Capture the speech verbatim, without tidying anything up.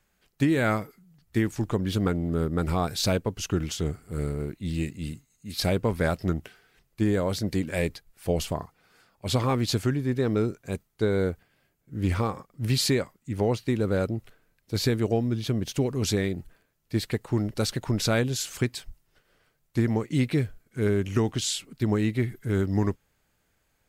Det er, det er jo fuldkommen ligesom, man, man har cyberbeskyttelse øh, i, i, i cyberverdenen. Det er også en del af et forsvar. Og så har vi selvfølgelig det der med, at øh, vi har, vi ser i vores del af verden, der ser vi rummet ligesom et stort ocean. Det skal kunne, der skal kunne sejles frit. Det må ikke øh, lukkes, det må ikke øh,